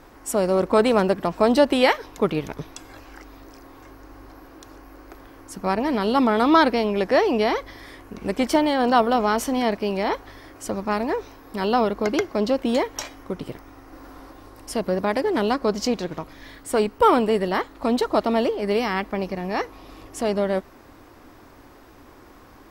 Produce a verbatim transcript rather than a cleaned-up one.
So இதை ஒரு கொதி வந்துக்கிட்டோம், கொஞ்சம் தீயை கூட்டிடுறேன். ஸோ பாருங்கள் நல்ல மணமாக இருக்குது எங்களுக்கு. இங்கே இந்த கிச்சனே வந்து அவ்வளோ வாசனையாக இருக்குங்க. ஸோ இப்போ பாருங்கள் நல்லா ஒரு கொதி, கொஞ்சம் தீயை கூட்டிக்கிறேன். ஸோ இப்போ இது பாட்டுக்கு நல்லா கொதிச்சிட்டு இருக்கட்டும். ஸோ இப்போ வந்து இதில் கொஞ்சம் கொத்தமல்லி இதிலேயே ஆட் பண்ணிக்கிறேங்க. ஸோ இதோட